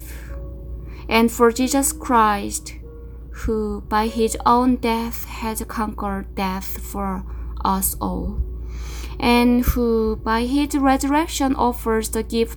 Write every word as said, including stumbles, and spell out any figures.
and for Jesus Christ, who by his own death has conquered death for us all, and who by his resurrection offers the gift